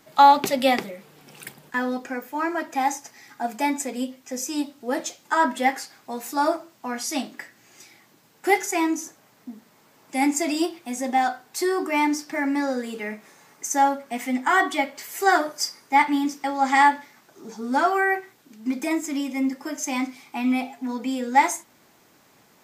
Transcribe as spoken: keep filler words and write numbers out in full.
all together. I will perform a test of density to see which objects will float or sink. Quicksand's density is about two grams per milliliter. So if an object floats, that means it will have lower density than the quicksand and it will be less